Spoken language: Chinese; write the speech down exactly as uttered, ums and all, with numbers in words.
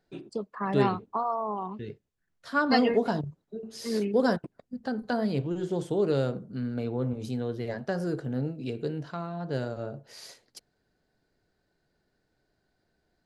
就爬到对哦，对，他们，那就我感觉，我嗯感觉，但当然也不是说所有的嗯美国女性都这样，但是可能也跟她的